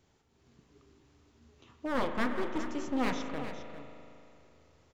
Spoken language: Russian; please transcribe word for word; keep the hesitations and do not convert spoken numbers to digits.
Ой, какой ты стесняшка!